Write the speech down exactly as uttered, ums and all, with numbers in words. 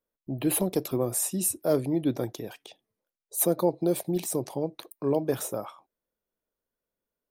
deux cent quatre-vingt-six avenue de Dunkerque, cinquante-neuf mille cent trente Lambersart